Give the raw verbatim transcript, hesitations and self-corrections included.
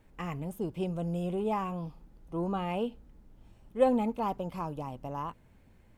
อ่านหนังสือพิมพ์วันนี้หรือยังรู้ไหมเรื่องนั้นกลายเป็นข่าวใหญ่ไปละ